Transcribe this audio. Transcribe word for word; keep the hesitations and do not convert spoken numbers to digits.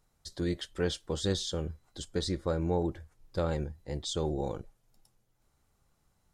to express possession, to specify mode, time, and so on.